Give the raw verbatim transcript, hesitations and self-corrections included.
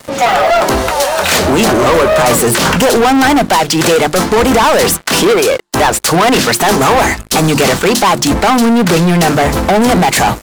We lowered prices. Get one line of five G data for forty dollars, period. That's twenty percent lower. And you get a free five G phone when you bring your number. Only at Metro.